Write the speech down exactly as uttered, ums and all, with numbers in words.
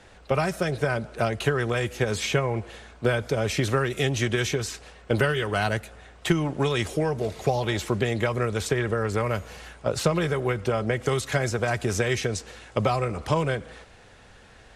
But I think that uh, Kari Lake has shown that uh, she's very injudicious and very erratic. Two really horrible qualities for being governor of the state of Arizona. Uh, somebody that would uh, make those kinds of accusations about an opponent